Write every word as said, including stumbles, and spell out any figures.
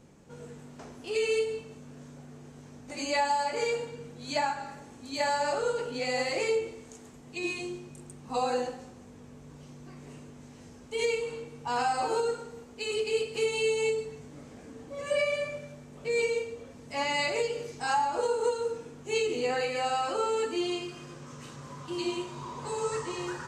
i, triari, ja, jau, jej, i, hol, ti, au, i, i, i, ri, i, ei, au, ti, ri, jau, di, i, u, di.